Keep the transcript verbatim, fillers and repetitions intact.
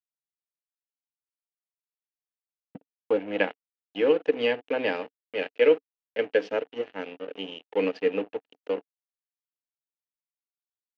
Pues mira, yo tenía planeado, mira, quiero empezar viajando y conociendo un poquito